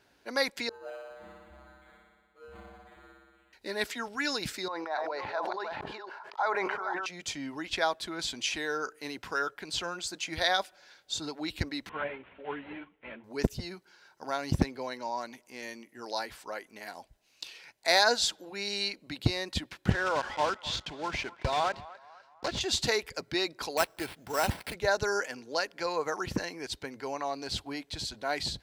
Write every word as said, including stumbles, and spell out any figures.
It may feel, and if you're really feeling that way heavily, I would encourage you to reach out to us and share any prayer concerns that you have so that we can be praying for you and with you around anything going on in your life right now. As we begin to prepare our hearts to worship God, let's just take a big collective breath together and let go of everything that's been going on this week. Just a nice